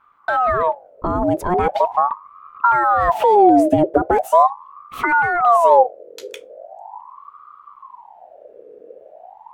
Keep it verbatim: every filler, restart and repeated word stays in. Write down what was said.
Always other people. No feel lose their property for no reason.